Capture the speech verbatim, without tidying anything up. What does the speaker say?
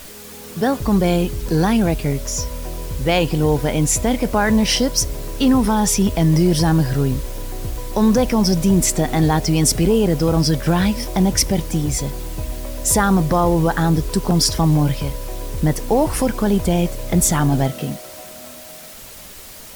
Welkom bij Line Records. Wij geloven in sterke partnerships, innovatie en duurzame groei. Ontdek onze diensten en laat u inspireren door onze drive en expertise. Samen bouwen we aan de toekomst van morgen, met oog voor kwaliteit en samenwerking.